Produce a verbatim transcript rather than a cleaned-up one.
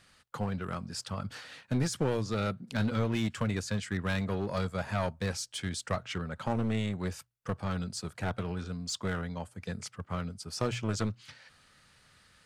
coined around this time. And this was uh, an early twentieth century wrangle over how best to structure an economy, with proponents of capitalism squaring off against proponents of socialism.